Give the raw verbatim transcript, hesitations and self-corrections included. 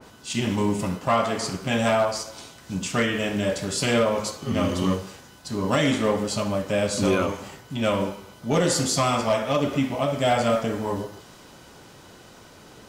She done moved from the projects to the penthouse and traded in that Tercel, you know, mm-hmm. to, a, to a Range Rover or something like that. So, yeah. you know, what are some signs like other people, other guys out there who are